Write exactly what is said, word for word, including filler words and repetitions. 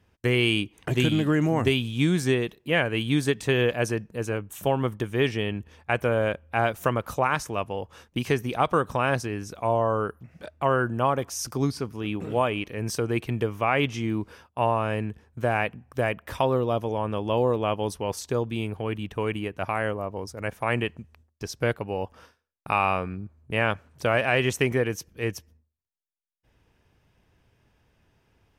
They I they, couldn't agree more. They use it, yeah. They use it to as a as a form of division at the at, from a class level, because the upper classes are are not exclusively white, and so they can divide you on that that color level on the lower levels while still being hoity-toity at the higher levels, and I find it despicable. Um, yeah, so I, I just think that it's it's.